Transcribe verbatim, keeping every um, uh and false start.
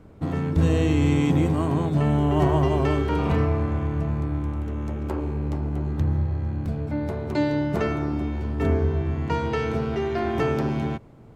Leylim aman.